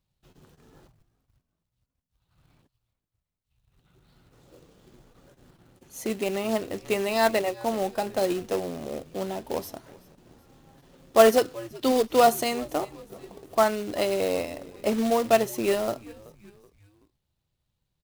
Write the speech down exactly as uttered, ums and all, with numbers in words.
Sí, tienen, tienden a tener como un cantadito, como una cosa. Por eso tu, tu acento cuando, eh, es muy parecido